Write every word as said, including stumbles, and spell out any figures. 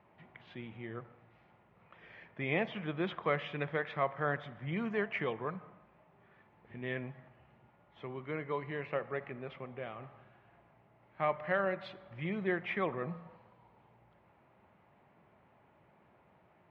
you can see here. The answer to this question affects how parents view their children. And then, so we're going to go here and start breaking this one down. How parents view their children